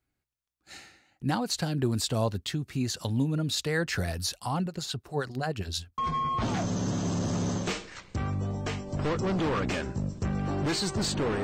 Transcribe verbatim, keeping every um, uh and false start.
Now it's time to install the two-piece aluminum stair treads onto the support ledges. Portland, Oregon. This is the story